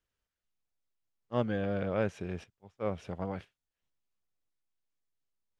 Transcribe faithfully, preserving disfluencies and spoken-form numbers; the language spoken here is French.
Non, mais euh, ouais, c'est c'est pour ça. C'est vrai, bref.